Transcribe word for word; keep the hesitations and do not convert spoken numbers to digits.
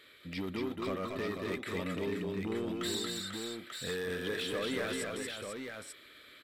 جودو، کاراته، تکواندو، بوکس رشته‌ای است